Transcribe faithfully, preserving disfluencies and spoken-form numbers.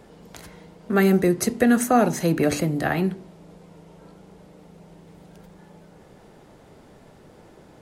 Mae yn byw tipyn o ffordd heibio Llundain.